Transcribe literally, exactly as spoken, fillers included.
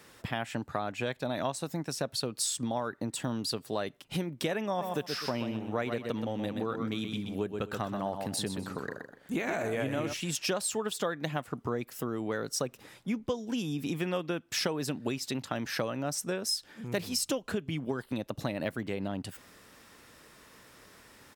passion project, and I also think this episode's smart in terms of like him getting off, off the, the train, train right, right at the moment, moment where it maybe would become an all-consuming career. Yeah, yeah. You know, yeah. she's just sort of starting to have her breakthrough where it's like you believe, even though the show isn't wasting time showing us this, mm. that he still could be working at the plant every day, nine to five.